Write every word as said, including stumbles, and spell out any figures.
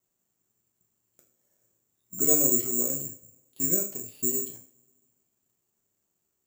Игра на выживание. Девятая серия.